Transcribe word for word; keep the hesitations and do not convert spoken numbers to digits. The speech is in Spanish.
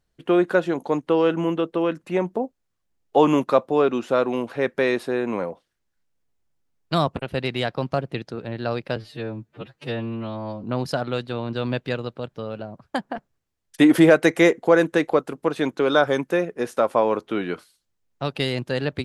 tu ubicación con todo el mundo todo el tiempo o nunca poder usar un G P S de nuevo. No, preferiría compartir tu, eh, la ubicación porque no, no usarlo yo, yo me pierdo por todo lado. Sí, fíjate que cuarenta y cuatro por ciento de la gente está a favor tuyo. Ok, entonces le